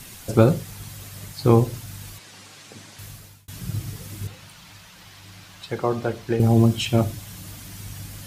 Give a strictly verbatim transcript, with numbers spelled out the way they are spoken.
as well. So check out that play, how much uh,